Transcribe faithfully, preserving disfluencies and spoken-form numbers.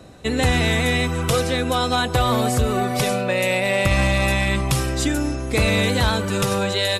Shoo,